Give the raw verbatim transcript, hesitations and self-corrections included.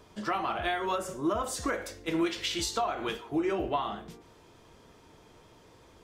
Drama era was Love Script, in which she starred with Julio Juan.